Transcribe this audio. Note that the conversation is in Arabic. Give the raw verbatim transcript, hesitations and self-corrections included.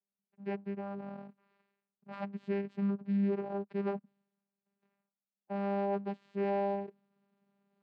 جدنا عن شيء كبير أو كده. آه بس